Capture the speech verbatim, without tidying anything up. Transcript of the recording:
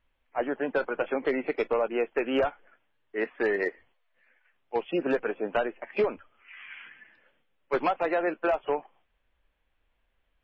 Hay otra interpretación que dice que todavía este día es eh, posible presentar esa acción. Pues más allá del plazo,